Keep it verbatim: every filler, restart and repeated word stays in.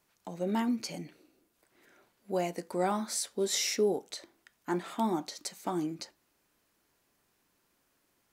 of a mountain where the grass was short and hard to find.